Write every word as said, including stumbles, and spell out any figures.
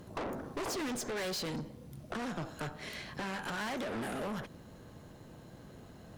What's your inspiration? Oh, uh, I don't know.